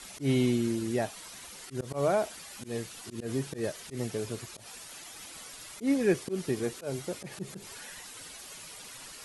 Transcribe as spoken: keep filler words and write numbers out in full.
Y ya. Y papá va les, y les dice ya, tienen que desocupar. Y resulta y resalta